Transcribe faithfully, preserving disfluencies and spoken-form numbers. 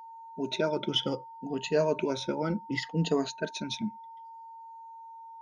Gutxiagotua zegoen hizkuntza baztertzen zen.